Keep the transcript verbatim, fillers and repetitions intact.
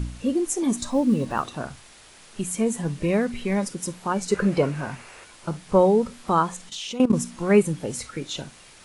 Higginson has told me about her. He says her bare appearance would suffice to condemn her. A bold, fast, shameless, brazen-faced creature,